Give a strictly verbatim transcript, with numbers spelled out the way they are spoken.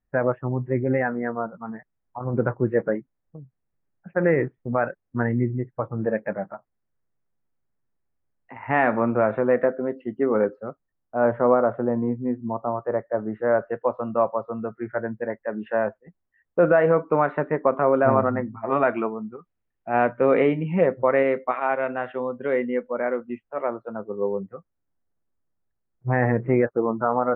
আবার সমুদ্রে গেলে আমি আমার মানে আনন্দটা খুঁজে পাই। হুম, আসলে সবার মানে নিজ নিজ পছন্দের একটা ব্যাপার। হ্যাঁ বন্ধু, আসলে এটা তুমি ঠিকই বলেছো। আহ, সবার আসলে নিজ নিজ মতামতের একটা বিষয় আছে, পছন্দ অপছন্দ প্রিফারেন্সের একটা বিষয় আছে। তো যাই হোক, তোমার সাথে কথা বলে হ্যাঁ আমার অনেক হ্যাঁ। ভালো লাগলো বন্ধু। আহ তো এই নিয়ে পরে, পাহাড় না সমুদ্র, এই নিয়ে পরে আরো বিস্তর আলোচনা করবো বন্ধু। হ্যাঁ হ্যাঁ ঠিক আছে বন্ধু, আমার